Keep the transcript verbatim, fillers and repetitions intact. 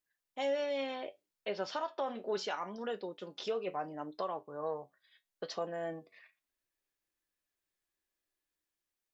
해외에서 살았던 곳이 아무래도 좀 기억에 많이 남더라고요. 그래서 저는